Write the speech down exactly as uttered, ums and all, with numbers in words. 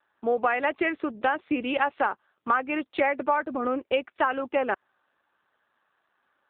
मोबायलाचेर सुद्दां सिरी आसा, मागीर चॅटबॉट म्हणून एक चालू केला.